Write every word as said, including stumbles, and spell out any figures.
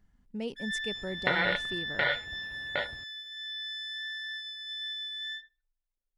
Mate and skipper down with fever.